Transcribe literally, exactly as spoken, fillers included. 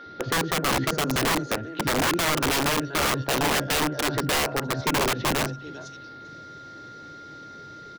presencia de escenas violentas, kilómetros de momento estaría tan transitado por vecinos y vecinas.